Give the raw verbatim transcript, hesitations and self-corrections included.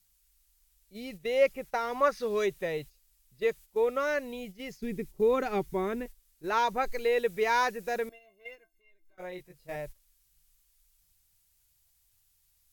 ई देखि तामस होइत अछि जे कोना निजी सूदिखोर अपन लाभक लेल ब्याज दरमे हेरफेर करैत छथि।